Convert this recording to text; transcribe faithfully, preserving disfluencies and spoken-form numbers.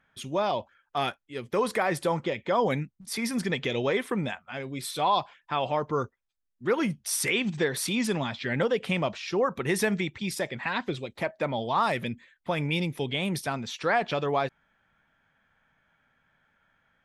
as well. Uh, if those guys don't get going, season's going to get away from them. I mean, we saw how Harper really saved their season last year. I know they came up short, but his M V P second half is what kept them alive and playing meaningful games down the stretch. Otherwise,